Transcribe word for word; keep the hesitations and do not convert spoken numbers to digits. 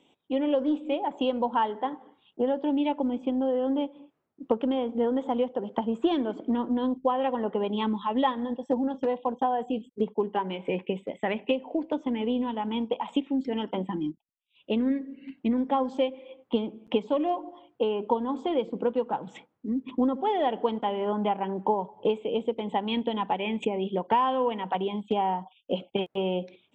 Y uno lo dice así en voz alta, y el otro mira como diciendo, ¿de dónde, por qué me, de dónde salió esto que estás diciendo? No, no encuadra con lo que veníamos hablando, entonces uno se ve forzado a decir, discúlpame, es que, ¿sabes qué? Justo se me vino a la mente, así funciona el pensamiento. En un, en un cauce que, que solo eh, conoce de su propio cauce. Uno puede dar cuenta de dónde arrancó ese, ese pensamiento en apariencia dislocado o en apariencia este,